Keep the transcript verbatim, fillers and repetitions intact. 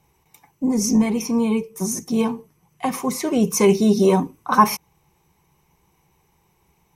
Nezmer i tniri n teẓgi, afus ur yettergigi ɣef